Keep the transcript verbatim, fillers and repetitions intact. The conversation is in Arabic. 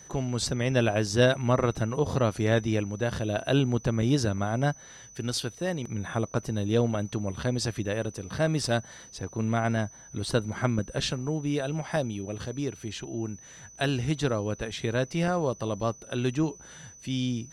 كم مستمعينا الأعزاء مرة أخرى في هذه المداخلة المتميزة معنا في النصف الثاني من حلقتنا اليوم أنتم الخامسة في دائرة الخامسة. سيكون معنا الأستاذ محمد الشرنوبي المحامي والخبير في شؤون الهجرة وتأشيراتها وطلبات اللجوء في